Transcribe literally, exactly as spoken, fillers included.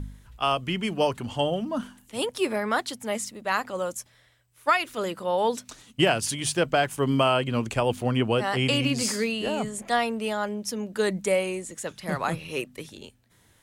Uh, Bibi, welcome home. Thank you very much. It's nice to be back, although it's frightfully cold. Yeah, so you step back from, uh, you know, the California, what, uh, eighties? eighty degrees, yeah. ninety on some good days, except terrible. I hate the heat.